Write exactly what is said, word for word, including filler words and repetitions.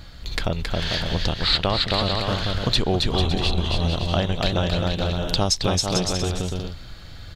kann, kann, und dann Start, Start, Start, und hier oben habe ich noch eine kleine, kleine Taste,